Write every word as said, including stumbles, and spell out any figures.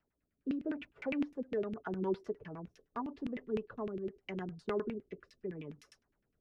Even trains the film and most accounts ultimately culminate in an absorbing experience.